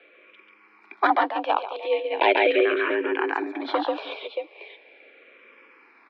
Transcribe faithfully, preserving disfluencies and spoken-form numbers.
Und dann kennt ihr auch die Beiträge und alles Mögliche.